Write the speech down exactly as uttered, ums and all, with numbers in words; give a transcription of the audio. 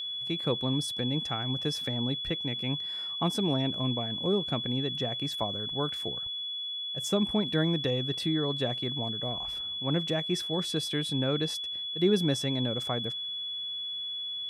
Jackie Copeland was spending time with his family picnicking on some land owned by an oil company that Jackie's father had worked for. At some point during the day, the two-year-old Jackie had wandered off. One of Jackie's four sisters noticed that he was missing and notified their